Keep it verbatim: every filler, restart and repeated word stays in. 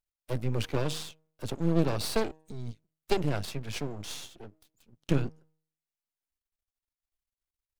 at vi måske også altså udrydder os selv i den her situations øh, død.